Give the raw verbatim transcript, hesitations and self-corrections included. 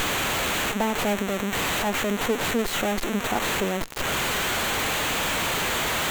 bartending often puts you stress in top fields.